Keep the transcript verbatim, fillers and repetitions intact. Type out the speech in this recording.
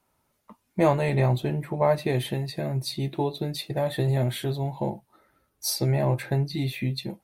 庙内两尊猪八戒神像及多尊其他神像失踪后，此庙沉寂许久。